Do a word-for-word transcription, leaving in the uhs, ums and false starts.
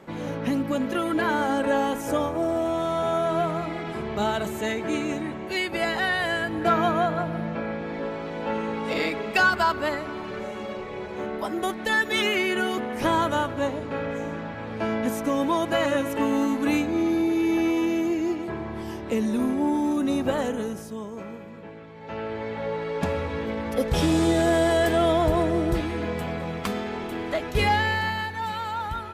Encuentro una razón para seguir viviendo, y cada vez cuando te miro, cada vez es como descubrir el universo. Te quiero.